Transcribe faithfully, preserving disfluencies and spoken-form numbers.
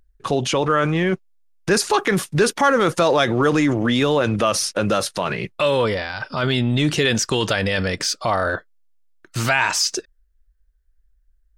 cold shoulder on you. This fucking this part of it felt like really real and thus and thus funny. Oh, yeah. I mean, New Kid in School dynamics are vast.